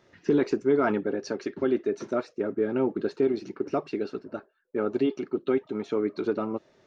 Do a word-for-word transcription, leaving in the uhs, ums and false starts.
Selleks, et vegaanipered saaksid kvaliteetset arstiabi ja nõu, kuidas tervislikult lapsi kasvatada, peavad riiklikud toitumissoovitused andma